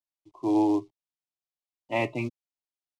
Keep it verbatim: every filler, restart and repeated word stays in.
Ficou é, tem